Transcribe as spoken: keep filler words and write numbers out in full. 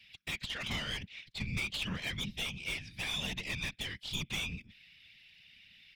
extra hard to make sure everything is valid and that they're keeping